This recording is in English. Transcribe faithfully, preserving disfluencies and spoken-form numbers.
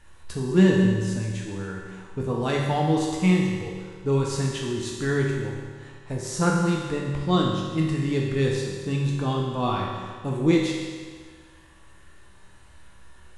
To live in the sanctuary with a life almost tangible, though essentially spiritual, has suddenly been plunged into the abyss of things gone by, of which